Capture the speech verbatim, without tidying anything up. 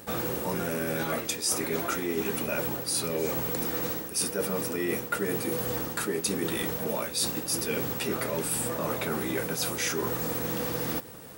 on an artistic and creative level. So this is definitely creative, creativity-wise, it's the peak of our career, that's for sure.